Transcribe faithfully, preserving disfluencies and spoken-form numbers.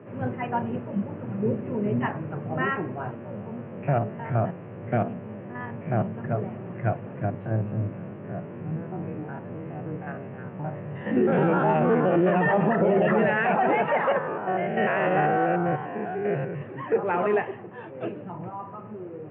เมืองไทยตอนนี้กลุ่มผู้สูงอายุอยู่ในจัดบ้านครับครับครับครับครับครับครับใช่ใช่ครับเรานี่แหละสองรอบก็คือ